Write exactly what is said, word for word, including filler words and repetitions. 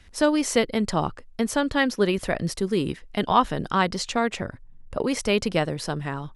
So we sit and talk, and sometimes Liddy threatens to leave, and often I discharge her. But we stay together somehow.